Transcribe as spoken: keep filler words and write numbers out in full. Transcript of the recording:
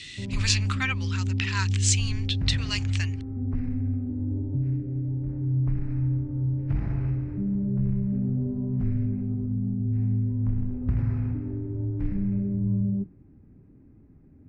It was incredible how the path seemed to lengthen.